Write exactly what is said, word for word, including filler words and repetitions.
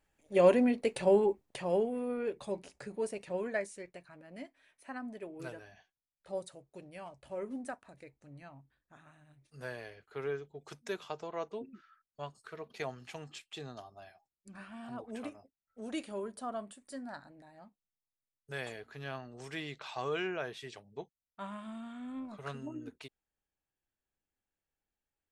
여름일 때 겨울, 겨울, 거기, 그곳에 겨울 날씨일 때 가면은 사람들이 오히려 네네. 더 적군요. 덜 혼잡하겠군요. 아, 네, 그리고 그때 가더라도 막 그렇게 엄청 춥지는 않아요. 아, 우리, 한국처럼. 우리 겨울처럼 춥지는 않나요? 네, 그냥 우리 가을 날씨 정도? 아, 그런 그건, 느낌.